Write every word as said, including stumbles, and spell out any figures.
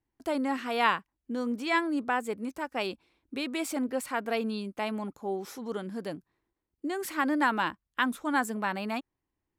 फोथायनो हाया नों दि आंनि बाजेटनि थाखाय बे बेसेन गोसाद्रायनि डायमन्डखौ सुबुरुन होदों। नों सानो नामा आं सनाजों बानायनाय?